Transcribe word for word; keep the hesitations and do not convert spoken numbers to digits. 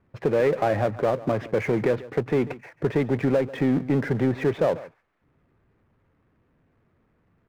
Today I have got my special guest, Pratik. Pratik, would you like to introduce yourself?